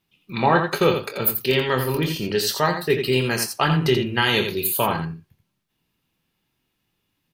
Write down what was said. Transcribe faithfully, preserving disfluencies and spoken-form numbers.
Mark Cook of Game Revolution described the game as undeniably fun.